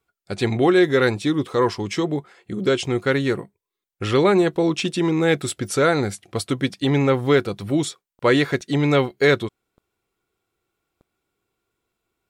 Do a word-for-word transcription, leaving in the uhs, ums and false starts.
а тем более гарантирует хорошую учебу и удачную карьеру. Желание получить именно эту специальность, поступить именно в этот вуз, поехать именно в эту